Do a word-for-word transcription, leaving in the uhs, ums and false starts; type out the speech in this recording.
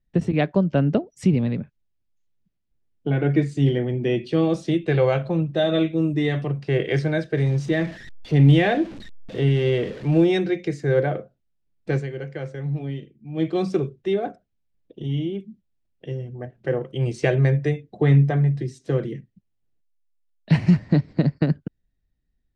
Te seguía contando. Sí, dime, dime. Claro que sí, Lewin. De hecho, sí, te lo voy a contar algún día porque es una experiencia genial, eh, muy enriquecedora. Te aseguro que va a ser muy, muy constructiva. Y, eh, bueno, pero inicialmente cuéntame tu historia.